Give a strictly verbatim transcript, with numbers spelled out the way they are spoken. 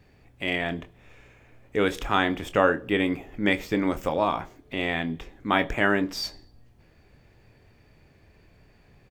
and it was time to start getting mixed in with the law. And my parents